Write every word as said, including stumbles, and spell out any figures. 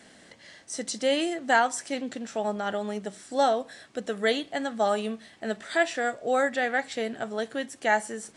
So today, valves can control not only the flow, but the rate and the volume and the pressure or direction of liquids, gases,